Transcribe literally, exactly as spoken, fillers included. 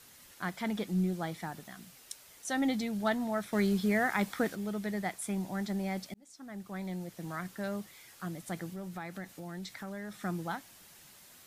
uh, kind of get new life out of them. So I'm going to do one more for you here. I put a little bit of that same orange on the edge, and this time I'm going in with the Morocco. Um, it's like a real vibrant orange color from Luck.